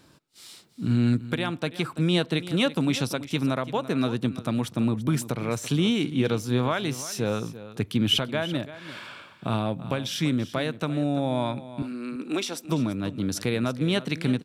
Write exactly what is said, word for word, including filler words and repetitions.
Прям таких метрик нету. Мы сейчас активно работаем над этим, потому что мы быстро росли и развивались такими шагами большими. Поэтому мы сейчас думаем над ними, скорее над метриками.